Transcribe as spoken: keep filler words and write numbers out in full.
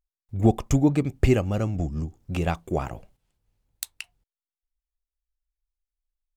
Guok tugo gi mpira marambulu gi rakwaro.